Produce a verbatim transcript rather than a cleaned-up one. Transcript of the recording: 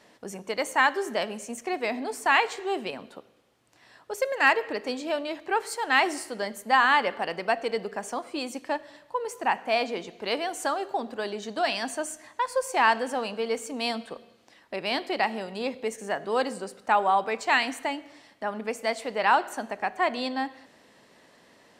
Os interessados devem se inscrever no site do evento. O seminário pretende reunir profissionais e estudantes da área para debater educação física como estratégia de prevenção e controle de doenças associadas ao envelhecimento. O evento irá reunir pesquisadores do Hospital Albert Einstein, da Universidade Federal de Santa Catarina,